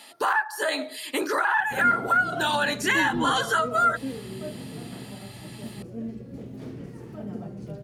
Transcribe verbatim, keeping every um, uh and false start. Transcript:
boxing and karate are well-known examples of